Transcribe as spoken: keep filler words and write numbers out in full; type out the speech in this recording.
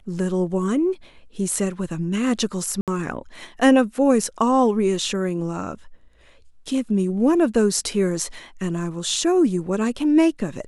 "Little one," he said with a magical smile and a voice all reassuring love, "give me one of those tears, and I will show you what I can make of it."